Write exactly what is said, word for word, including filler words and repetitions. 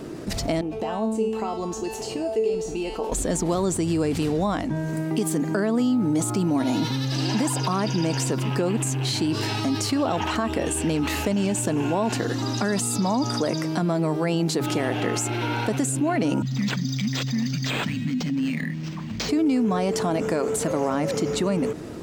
and balancing problems with two of the game's vehicles, as well as the U A V one. It's an early, misty morning. This odd mix of goats, sheep, and two alpacas named Phineas and Walter are a small clique among a range of characters. But this morning, there's an extra excitement in the air. Two new myotonic goats have arrived to join the